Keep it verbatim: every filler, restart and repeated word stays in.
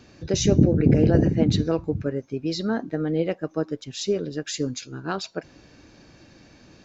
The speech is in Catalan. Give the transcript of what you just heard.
la votació pública i la defensa del cooperativisme, de manera que pot exercir les accions legals pertinents.